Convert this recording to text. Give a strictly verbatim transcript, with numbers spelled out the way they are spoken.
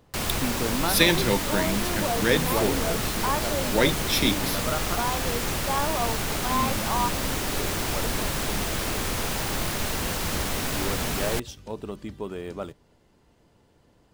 Sandhill cranes have red foreheads, white cheeks. Otro tipo de... Vale.